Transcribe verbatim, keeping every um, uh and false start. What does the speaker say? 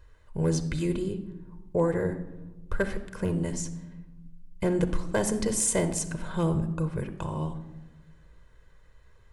was beauty, order, perfect cleanness, and the pleasantest sense of home over it all.